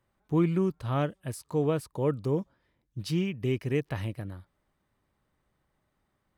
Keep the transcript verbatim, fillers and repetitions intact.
ᱯᱩᱭᱞᱩ ᱛᱷᱟᱨ squash court ᱫᱚ ᱡᱤᱼᱰᱮᱠ ᱨᱮ ᱛᱟᱦᱮᱸ ᱠᱟᱱᱟ ᱾